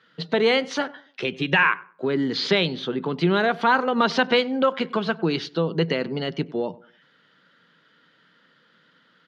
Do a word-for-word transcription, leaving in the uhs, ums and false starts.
Esperienza che ti dà quel senso di continuare a farlo, ma sapendo che cosa questo determina e ti può